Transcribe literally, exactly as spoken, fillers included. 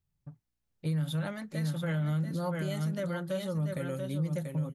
Y no solamente Y no eso, pero no, solamente eso, no pero no, piensen de no pronto eso, piensen de porque los pronto eso, límites, porque como los